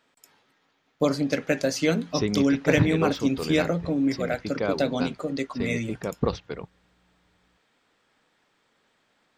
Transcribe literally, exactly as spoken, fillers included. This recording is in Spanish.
Por su interpretación obtuvo el Premio Martín Fierro como mejor actor protagónico de comedia. Significa próspero.